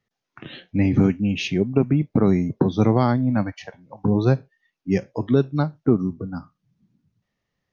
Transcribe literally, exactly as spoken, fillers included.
Nejvhodnější období pro její pozorování na večerní obloze je od ledna do dubna.